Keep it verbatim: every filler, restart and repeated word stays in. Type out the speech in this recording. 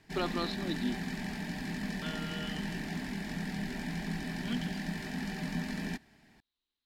Para a próxima dia. Uh, onde?